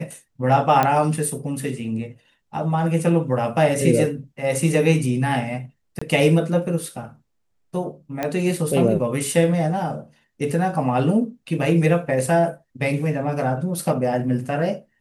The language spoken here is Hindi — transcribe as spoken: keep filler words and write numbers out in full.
बुढ़ापा आराम से सुकून से जीएंगे। अब मान के चलो बुढ़ापा सही ऐसी बात। जग, ऐसी जगह ही जीना है, तो क्या ही मतलब फिर उसका। तो मैं तो ये सोचता सही हूँ कि बात। भविष्य में है ना, इतना कमा लूं कि भाई मेरा पैसा बैंक में जमा करा दूं, उसका ब्याज मिलता रहे,